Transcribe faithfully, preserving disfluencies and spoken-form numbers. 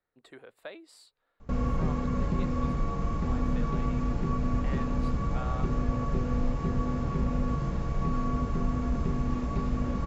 to her face from the hit with my filling, and um,